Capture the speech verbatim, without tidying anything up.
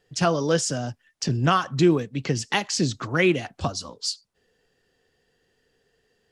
tell Alyssa to not do it because X is great at puzzles.